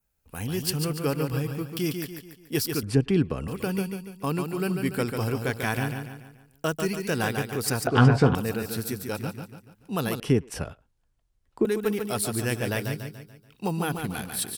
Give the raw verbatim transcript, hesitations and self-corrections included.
तपाईँले छनौट गर्नुभएको केक यसको जटिल बनोट अनि अनुकूलन विकल्पहरूका कारण अतिरिक्त लागतको साथ आउँछ भनेर सूचित गर्न मलाई खेद छ। कुनै पनि असुविधाका लागि म माफी माग्छु।